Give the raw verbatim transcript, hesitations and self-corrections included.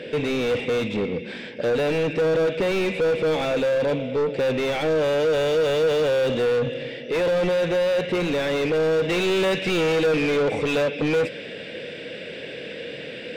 ذي حجر ألم تر كيف فعل ربك بعاد إرم ذات العماد التي لم يخلق مثلها